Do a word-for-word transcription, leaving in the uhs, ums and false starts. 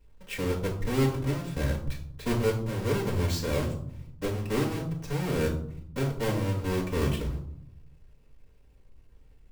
show a great effect to the aware yourself and gain up talent on the occasion.